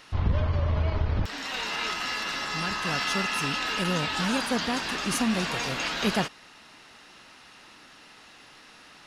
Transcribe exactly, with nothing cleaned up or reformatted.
Martxoak zortzi edo maiatzak bat izan daiteke. Eta